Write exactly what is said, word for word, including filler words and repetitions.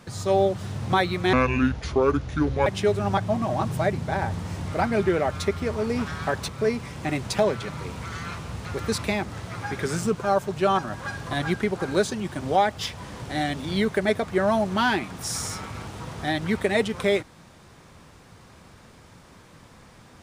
soul, my humanity, try to kill my children. I'm like, oh no, I'm fighting back. But I'm going to do it articulately, articulately, and intelligently with this camera, because this is a powerful genre. And you people can listen, you can watch, and you can make up your own minds. And you can educate.